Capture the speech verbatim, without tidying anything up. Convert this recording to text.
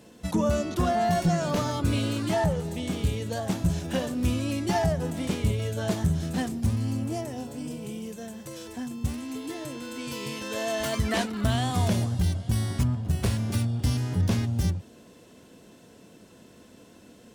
Quanto é bela a minha vida, a minha vida, a minha vida, a minha vida na mão.